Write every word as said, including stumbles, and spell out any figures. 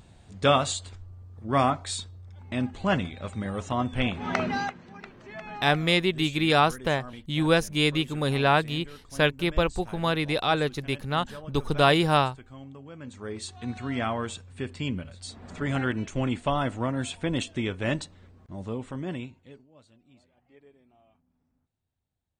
dust, rocks, and plenty of marathon pain. M A the degree आस्तै U S गेदी इक महिला गी सड़कें पर भुखमरी दी हालत च दिक्खना दुखदाई हा। In three hours, fifteen minutes. three hundred twenty-five runners finished the event, although for many it wasn't easy.